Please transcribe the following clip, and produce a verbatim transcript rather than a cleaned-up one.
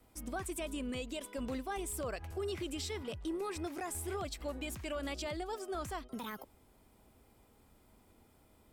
двадцать один на Эгерском бульваре сорок. У них и дешевле, и можно в рассрочку без первоначального взноса. Драку.